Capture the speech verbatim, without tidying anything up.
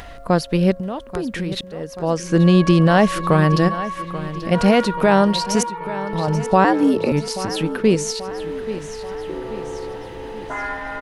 Crosby had not Crosby been treated as was the needy knife grinder, and had ground to stand upon while he urged his request.